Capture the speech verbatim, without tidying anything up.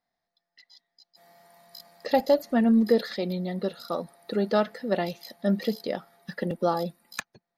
Credent mewn ymgyrchu'n uniongyrchol, drwy dorcyfraith, ymprydio ac yn y blaen.